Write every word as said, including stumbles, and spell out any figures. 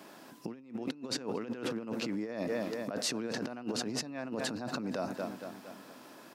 우리는 이 모든 것을 원래대로 돌려놓기 위해 마치 우리가 대단한 것을 희생해야 하는 것처럼 생각합니다.